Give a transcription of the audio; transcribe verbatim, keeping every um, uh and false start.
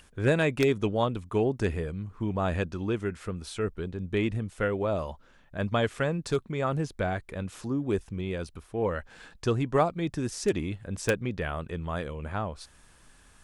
Then I gave the wand of gold to him whom I had delivered from the serpent, and bade him farewell. And my friend took me on his back, and flew with me as before, till he brought me to the city, and set me down in my own house.